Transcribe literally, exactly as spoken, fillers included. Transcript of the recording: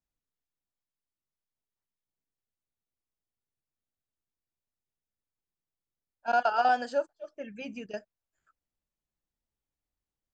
اه اه، انا شفت شفت الفيديو ده.